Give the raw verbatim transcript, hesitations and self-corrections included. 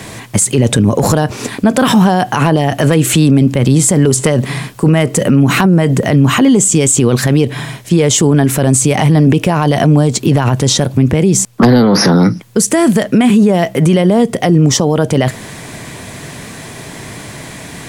أسئلة وأخرى نطرحها على ضيفي من باريس الأستاذ كومات محمد المحلل السياسي والخبير في الشؤون الفرنسية. أهلا بك على أمواج إذاعة الشرق من باريس. أهلا وسهلا. أستاذ، ما هي دلالات المشاورات الأخيرة